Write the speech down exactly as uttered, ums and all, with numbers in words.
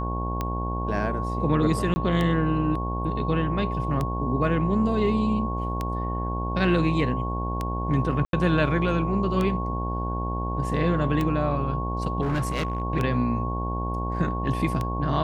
Claro, sí. Como lo que hicieron con el con el Minecraft, no, ocupar el mundo y ahí hagan lo que quieran. Mientras respeten las reglas del mundo, todo bien. No sé, una película o una serie, el FIFA, no.